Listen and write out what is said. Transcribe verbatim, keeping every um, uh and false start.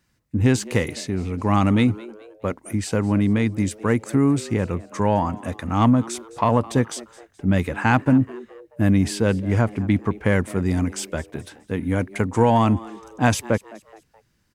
In his case, it was agronomy, but he said when he made these breakthroughs, he had to draw on economics, politics to make it happen. And he said you have to be prepared for the unexpected, that you had to draw on aspects